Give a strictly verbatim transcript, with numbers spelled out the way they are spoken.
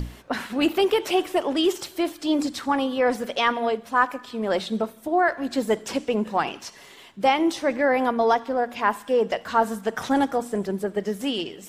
We think it takes at least fifteen to twenty years of amyloid plaque accumulation before it reaches a tipping point, then triggering a molecular cascade that causes the clinical symptoms of the disease.